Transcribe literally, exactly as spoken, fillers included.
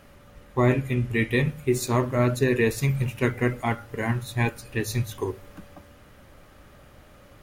While in Britain, he served as a racing instructor at Brands Hatch Racing School.